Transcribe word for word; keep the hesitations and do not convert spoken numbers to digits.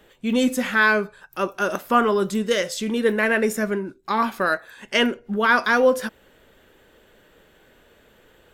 You need to have a, a funnel to do this. You need a nine ninety-seven offer. And while I will tell